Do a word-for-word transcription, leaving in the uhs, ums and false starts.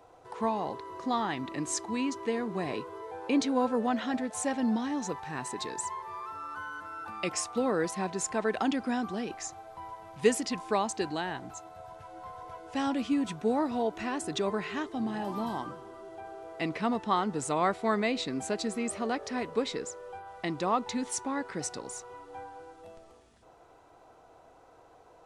crawled, climbed, and squeezed their way into over one hundred seven miles of passages. Explorers have discovered underground lakes, visited frosted lands, found a huge borehole passage over half a mile long, and come upon bizarre formations such as these helictite bushes and dog-tooth spar crystals.